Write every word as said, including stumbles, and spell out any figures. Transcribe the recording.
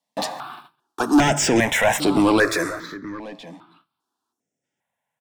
but not so interested in religion.